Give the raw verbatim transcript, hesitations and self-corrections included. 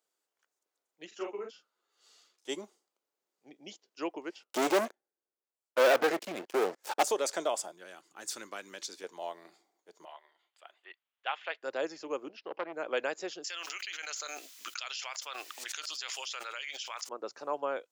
Nicht Djokovic? Gegen? N- nicht Djokovic? Gegen? Äh, Berrettini. Achso, das könnte auch sein, ja, ja. Eins von den beiden Matches wird morgen, wird morgen sein. Darf vielleicht Nadal sich sogar wünschen, ob er die, weil Night Session ist ja nun wirklich, wenn das dann, gerade Schwarzmann, wir können es uns ja vorstellen, Nadal gegen Schwarzmann, das kann auch mal